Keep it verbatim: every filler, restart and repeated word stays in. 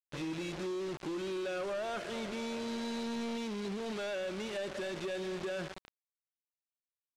اجلدوا كل واحد منهما مئة جلدة